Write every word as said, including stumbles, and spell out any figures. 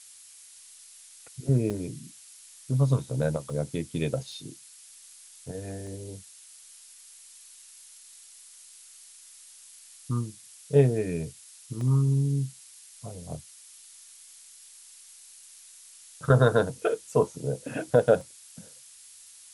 うん。良さそうですよね。なんか夜景綺麗だし。ええ、うん。ええ、うーん。はいはい。そうですね。